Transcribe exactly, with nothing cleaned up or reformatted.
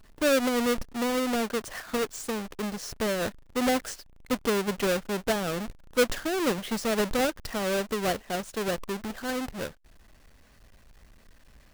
For a moment Mary Margaret's heart sank in despair. The next it gave a joyful bound, for turning she saw the dark tower of the White House directly behind her.